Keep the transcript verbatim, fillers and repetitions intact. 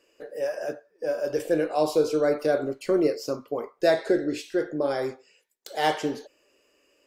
a, a defendant also has the right to have an attorney at some point. That could restrict my actions.